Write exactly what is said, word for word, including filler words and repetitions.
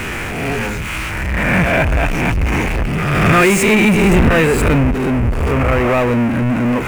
No, he's, he's, he's a player that's done, done, done very well and, and, and looked